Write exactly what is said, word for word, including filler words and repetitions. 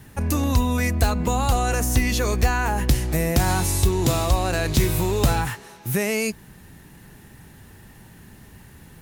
Tu Ita, bora se jogar, é a sua hora de voar. Vem.